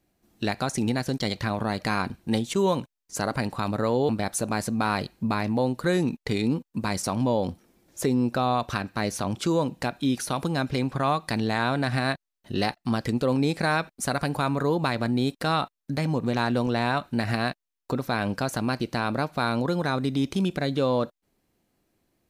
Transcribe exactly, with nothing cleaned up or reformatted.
และก็สิ่งที่น่าสนใจจากทางรายการในช่วงสารพันความรู้แบบสบายๆบ่ายโมงครึ่งถึงบ่ายสองโมงซึ่งก็ผ่านไปสองช่วงกับอีกสองผลงานเพลงเพราะกันแล้วนะฮะและมาถึงตรงนี้ครับสารพันความรู้บ่ายวันนี้ก็ได้หมดเวลาลงแล้วนะฮะคุณผู้ฟังก็สามารถติดตามรับฟังเรื่องราวดีๆที่มีประโยชน์